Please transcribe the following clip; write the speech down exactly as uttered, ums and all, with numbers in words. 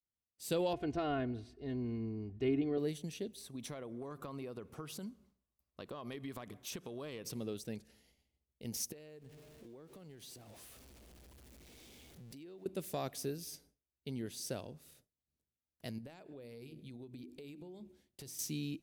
So oftentimes in dating relationships, we try to work on the other person. Like, oh, maybe if I could chip away at some of those things. Instead, work on yourself. Deal with the foxes in yourself, and that way you will be able to see